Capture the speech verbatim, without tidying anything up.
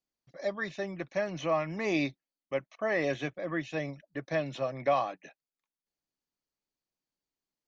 if everything depends on me, but pray as if everything depends on God.